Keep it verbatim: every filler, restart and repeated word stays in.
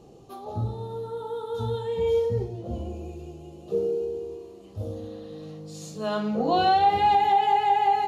Somewhere